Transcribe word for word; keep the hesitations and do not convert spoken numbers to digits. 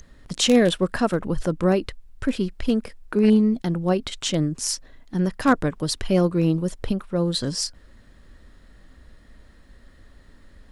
The chairs were covered with the bright, pretty pink, green, and white chintz, and the carpet was pale green with pink roses.